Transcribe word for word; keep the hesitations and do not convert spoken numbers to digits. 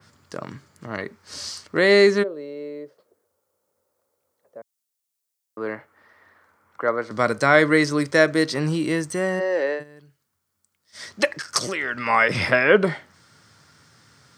Dumb. Alright. Razor Leaf. Graveler's about to die. Razor Leaf that bitch, and he is dead. That cleared my head.